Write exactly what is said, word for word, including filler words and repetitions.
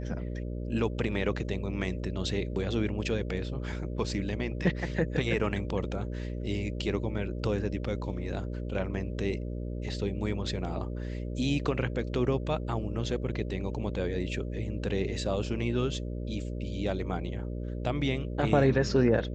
interesante. Lo primero que tengo en mente, no sé, voy a subir mucho de peso, posiblemente, pero no importa. Eh, quiero comer todo ese tipo de comida. Realmente estoy muy emocionado. Y con respecto a Europa, aún no sé porque tengo, como te había dicho, entre Estados Unidos y, y Alemania. También Ah, para ir a eh, estudiar.